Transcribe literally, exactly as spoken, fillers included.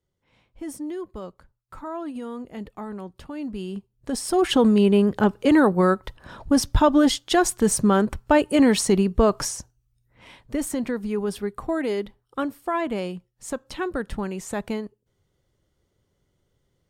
His new book, Carl Jung and Arnold Toynbee, The Social Meaning of Innerworked, was published just this month by Inner City Books. This interview was recorded on Friday, September twenty-second,